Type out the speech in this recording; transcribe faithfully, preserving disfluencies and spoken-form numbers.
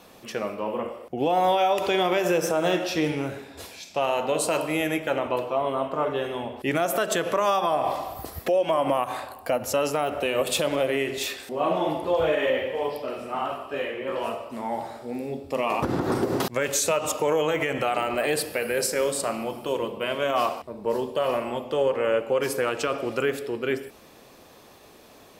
Biće nam dobro. Uglavnom ovaj auto ima veze sa nečim šta do sad nije nikad na Balkanu napravljeno. I nastaće prava pomama kad saznate o čemu je riječ. Uglavnom to je, ko što znate, vjerojatno unutra već sad skoro legendaran S pedeset osam motor od B M W-a. Brutalan motor, koriste ga čak u driftu. Drift.